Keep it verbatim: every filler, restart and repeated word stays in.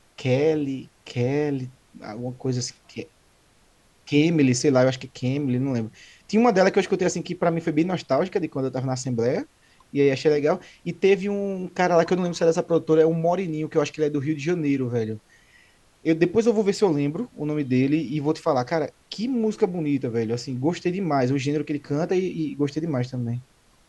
Kelly, Kelly, alguma coisa assim. Ke- Kemily, sei lá, eu acho que é Kemily, não lembro. Tinha uma dela que eu escutei assim que pra mim foi bem nostálgica de quando eu tava na Assembleia. E aí achei legal. E teve um cara lá que eu não lembro se é dessa produtora, é um Moreninho, que eu acho que ele é do Rio de Janeiro, velho. Eu, depois eu vou ver se eu lembro o nome dele e vou te falar, cara, que música bonita, velho. Assim, gostei demais. O gênero que ele canta e, e gostei demais também.